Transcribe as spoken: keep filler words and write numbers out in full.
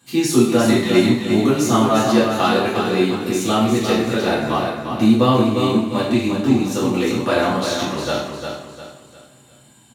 ഡൽഹി സുൽത്താനേറ്റിലെയും മുഗൾ സാമ്രാജ്യ കാലഘട്ടത്തിലെയും ഇസ്ലാമിക ചരിത്രകാരന്മാർ ദീപാവലിയെയും മറ്റ് ഹിന്ദു ഉത്സവങ്ങളെയും പരാമർശിച്ചിട്ടുണ്ട്.